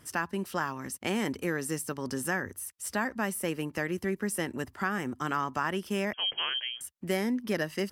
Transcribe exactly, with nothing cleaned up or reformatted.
stopping flowers, and irresistible desserts. Start by saving thirty-three percent with Prime on all body care. Then get a fifty